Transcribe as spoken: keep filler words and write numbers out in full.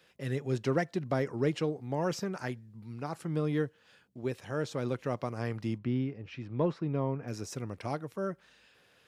and it was directed by Rachel Morrison. I'm not familiar with her, so I looked her up on I M D B, and she's mostly known as a cinematographer.